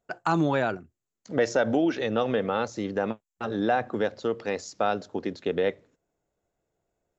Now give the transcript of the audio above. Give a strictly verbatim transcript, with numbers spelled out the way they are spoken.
à Montréal? Bien, ça bouge énormément. C'est évidemment la couverture principale du côté du Québec.